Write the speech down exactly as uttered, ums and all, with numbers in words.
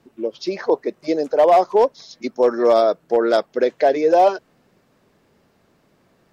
los hijos que tienen trabajo y por la, por la precariedad